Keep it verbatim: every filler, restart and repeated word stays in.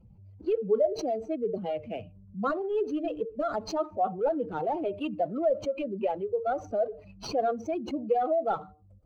ये बुलंदशहर से विधायक है। माननीय जी ने इतना अच्छा फॉर्मूला निकाला है कि डब्ल्यू एच ओ के वैज्ञानिकों का सर शर्म से झुक गया होगा।